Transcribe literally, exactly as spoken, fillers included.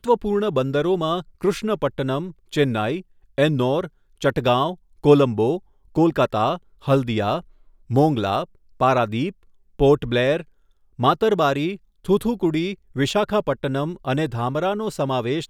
મહત્ત્વપૂર્ણ બંદરોમાં કૃષ્ણપટ્ટનમ, ચેન્નાઈ, એન્નોર, ચટગાંવ, કોલંબો, કોલકાતા, હલ્દિયા, મોંગલા, પારાદીપ, પોર્ટ બ્લેર, માતરબારી, થૂથુકુડી, વિશાખાપટ્ટનમ અને ધામરાનો સમાવેશ